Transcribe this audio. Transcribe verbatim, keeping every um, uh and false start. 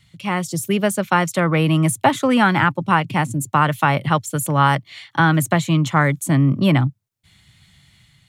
Just leave us a five-star rating, especially on Apple Podcasts and Spotify. It helps us a lot, um, especially in charts and, you know,